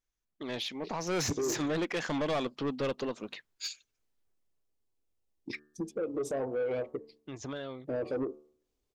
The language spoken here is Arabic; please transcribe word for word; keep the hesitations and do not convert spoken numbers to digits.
ماشي، متى حصل الزمالك اخر مره على بطوله دوري ابطال افريقيا؟ السؤال ده صعب أوي على فكرة. من زمان قوي. آه، خد-